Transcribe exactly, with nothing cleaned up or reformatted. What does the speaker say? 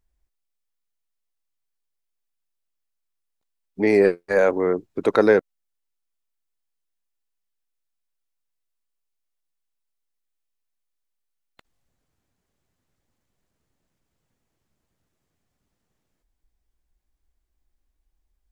Ni idea, weón. Te toca leer.